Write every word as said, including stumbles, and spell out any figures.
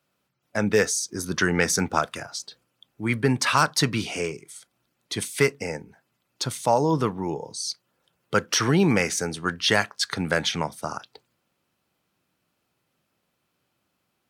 And this is the Dream Mason Podcast. We've been taught to behave, to fit in, to follow the rules, but Dream Masons reject conventional thought.